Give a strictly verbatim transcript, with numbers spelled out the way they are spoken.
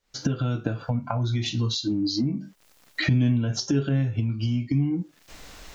letztere davon ausgeschlossen sind, können letztere hingegen